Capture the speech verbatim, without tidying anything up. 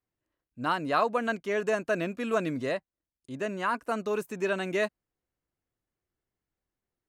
ನಾನ್ ಯಾವ್ ಬಣ್ಣನ್ ಕೇಳ್ದೆ ಅಂತ ನೆನ್ಪಿಲ್ವಾ ನಿಮ್ಗೆ? ಇದನ್ಯಾಕ್ ತಂದ್ ತೋರಿಸ್ತಿದೀರ ನಂಗೆ?